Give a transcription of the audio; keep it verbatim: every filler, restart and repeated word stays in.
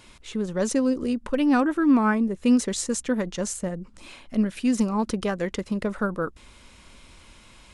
She was resolutely putting out of her mind the things her sister had just said, and refusing altogether to think of Herbert.